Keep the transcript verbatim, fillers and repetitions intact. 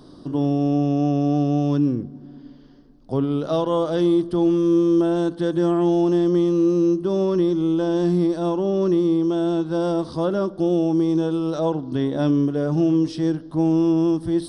قل أرأيتم ما تدعون من دون الله أروني ماذا خلقوا من الأرض أم لهم شرك في